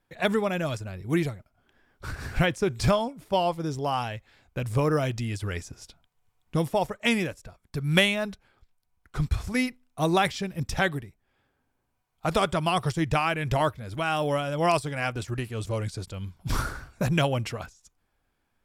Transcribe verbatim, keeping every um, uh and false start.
Everyone I know has an I D. What are you talking about? Right? So don't fall for this lie that voter I D is racist. Don't fall for any of that stuff. Demand complete election integrity. I thought democracy died in darkness. Well, we're, we're also going to have this ridiculous voting system that no one trusts.